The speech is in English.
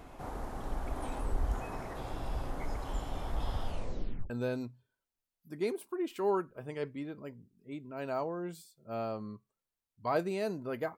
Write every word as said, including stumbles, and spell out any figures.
And then the game's pretty short. I think I beat it in like eight, nine hours. Um, by the end, like I,